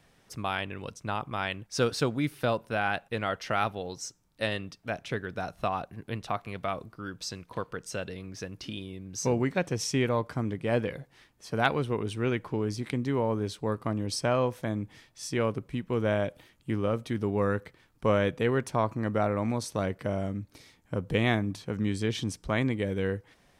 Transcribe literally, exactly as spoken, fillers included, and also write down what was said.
mine and what's not mine. So so we felt that in our travels, and that triggered that thought in talking about groups and corporate settings and teams. Well, we got to see it all come together. So that was what was really cool, is you can do all this work on yourself and see all the people that you love do the work. But they were talking about it almost like um, a band of musicians playing together.